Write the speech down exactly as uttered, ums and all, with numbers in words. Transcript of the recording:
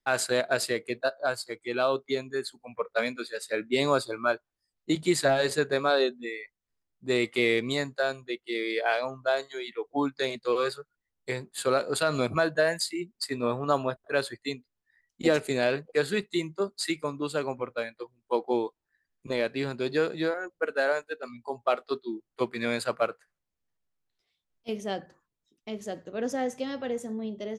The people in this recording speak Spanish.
hacia, hacia qué, ta- hacia qué lado tiende su comportamiento, si hacia el bien o hacia el mal. Y quizá ese tema de, de, de que mientan, de que hagan un daño y lo oculten y todo eso, es sola- o sea, no es maldad en sí, sino es una muestra de su instinto. Y al final, que su instinto sí conduce a comportamientos un poco negativos. Entonces yo, yo verdaderamente también comparto tu, tu opinión en esa parte. Exacto, exacto. Pero sabes que me parece muy interesante.